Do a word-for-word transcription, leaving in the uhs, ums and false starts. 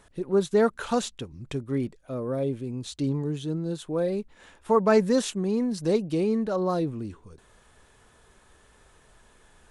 It was their custom to greet arriving steamers in this way, for by this means they gained a livelihood.